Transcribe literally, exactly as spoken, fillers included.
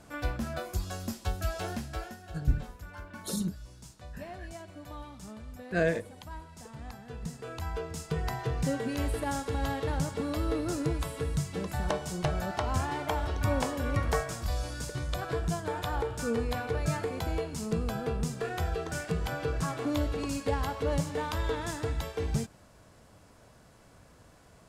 Hai. Ku bisa menebus dosaku kepadamu, katakanlah aku yang menyakitimu. Aku tidak pernah